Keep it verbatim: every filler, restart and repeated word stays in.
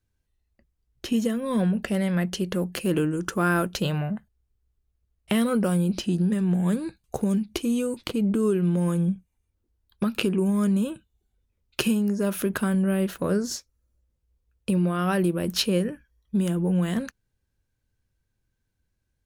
Tic angö mukene ma tït okelo lutwa timo? En odonyo ï tic më mony kun tio kï dul mony ma kilwongo ni Kings African Rifles ï mwaka alip acel mïa abongwen.